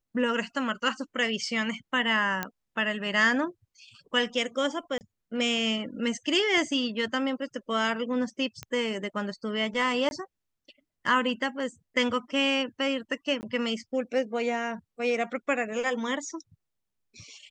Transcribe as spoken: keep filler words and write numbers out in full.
logres tomar todas tus previsiones para, para el verano. Cualquier cosa, pues me, me escribes y yo también pues te puedo dar algunos tips de, de cuando estuve allá y eso. Ahorita pues tengo que pedirte que, que me disculpes, voy a, voy a ir a preparar el almuerzo.